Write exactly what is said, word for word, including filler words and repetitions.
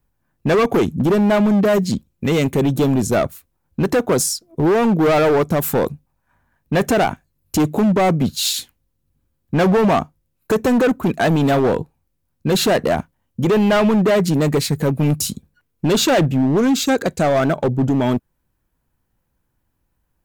Na bakwai, gidan namun daji na Yankari Game Reserve. Na takwas, ruwan Gurara Waterfall. Na tara, tekun Bar Beach. Na goma, katangar Queen Amina Wall. Na sha ɗaya, gidan namun daji na Gashaka Gumti. Na sha biyu, wurin shakatawa na Obudu Mountain.